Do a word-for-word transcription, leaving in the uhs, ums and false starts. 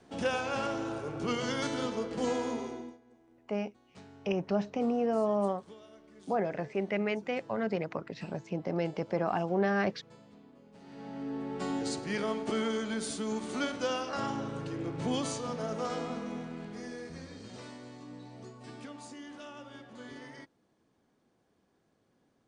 Eh, ¿Tú has tenido, bueno, recientemente, o no tiene por qué ser recientemente, pero alguna experiencia